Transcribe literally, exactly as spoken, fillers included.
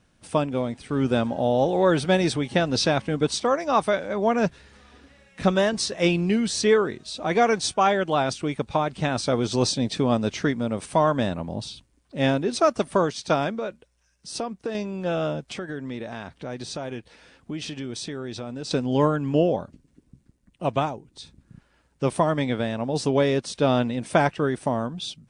fun going through them all, or as many as we can this afternoon. But starting off, I, I want to commence a new series. I got inspired last week, a podcast I was listening to on the treatment of farm animals. And it's not the first time, but something uh, triggered me to act. I decided we should do a series on this and learn more about the farming of animals, the way it's done in factory farms,